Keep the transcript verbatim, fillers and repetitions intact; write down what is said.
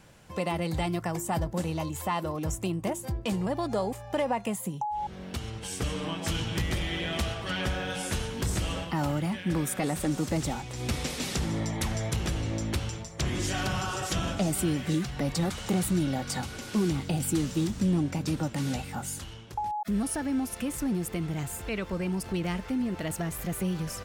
¿Recuperar el daño causado por el alisado o los tintes? El nuevo Dove prueba que sí. Ahora búscalas en tu Peugeot. S U V Peugeot tres mil ocho. Una S U V nunca llegó tan lejos. No sabemos qué sueños tendrás, pero podemos cuidarte mientras vas tras ellos.